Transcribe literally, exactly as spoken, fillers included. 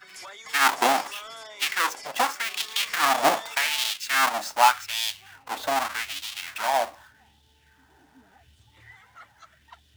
Carlos. Because just because you're not paying terrible slacks or sort of your job,